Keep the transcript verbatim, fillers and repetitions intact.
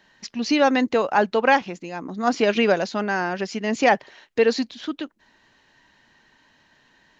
exclusivamente o- altobrajes, digamos, ¿no? Hacia arriba, la zona residencial. Pero si tú,